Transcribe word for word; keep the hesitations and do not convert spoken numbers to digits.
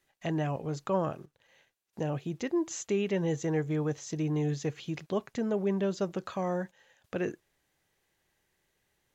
and now it was gone. Now, he didn't state in his interview with City News if he looked in the windows of the car, but it